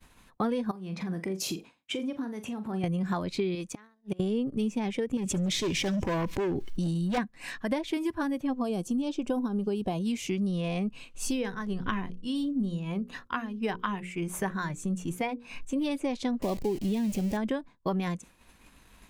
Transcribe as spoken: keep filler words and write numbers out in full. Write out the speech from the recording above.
王力宏演唱的歌曲。收音机旁的听众朋友您好，我是嘉玲，您现在收听的节目是生活不一样。好的，收音机旁的听众朋友，今天是中华民国一百一十年西元二零二一年二月二十四号星期三。今天在生活不一样节目当中，我们要